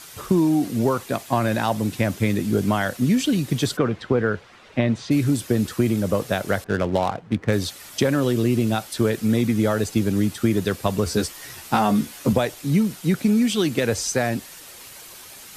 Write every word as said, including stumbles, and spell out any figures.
who worked on an album campaign that you admire. And usually you could just go to Twitter and see who's been tweeting about that record a lot, because generally leading up to it, maybe the artist even retweeted their publicist. Um, but you you can usually get a sense